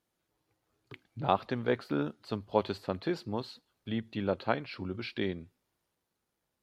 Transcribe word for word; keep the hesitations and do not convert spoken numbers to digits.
Nach dem Wechsel zum Protestantismus blieb die Lateinschule bestehen.